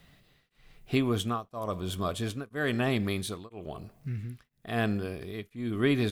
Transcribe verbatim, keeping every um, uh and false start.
he was not thought of as much. His very name means a little one. Mm-hmm. And uh, if you read his